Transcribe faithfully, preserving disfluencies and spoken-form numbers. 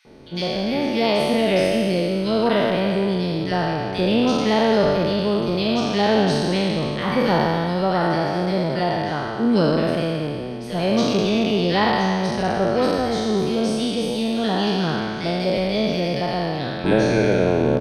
Tenemos claro los objetivos, tenemos claro los instrumentos. Hace falta una nueva validación democrática, un nuevo referéndum. Sabemos que tiene que llegar a nuestra propuesta de solución sigue siendo la misma, la independencia de Cataluña.